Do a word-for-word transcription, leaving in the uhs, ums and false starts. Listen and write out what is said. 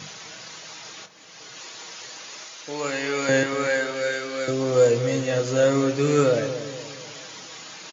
Ой, ой, ой, ой, ой, ой, меня зовут Ой.